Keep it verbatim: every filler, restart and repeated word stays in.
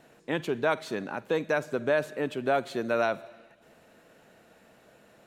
introduction. I think that's the best introduction that I've